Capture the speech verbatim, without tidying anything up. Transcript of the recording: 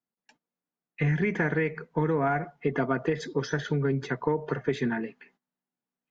Herritarrek oro har, eta batez osasungintzako profesionalek.